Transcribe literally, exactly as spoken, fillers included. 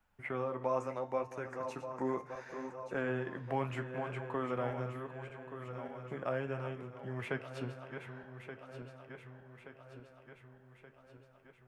Yapıyorlar bazen abartıya kaçıp bu e, boncuk boncuk koyulur aynen. Aynen aynen yumuşak için. Yumuşak için. Yumuşak için.